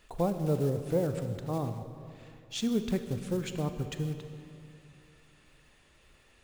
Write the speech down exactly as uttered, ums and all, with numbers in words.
Quite another affair from Tom. She would take the first opportunity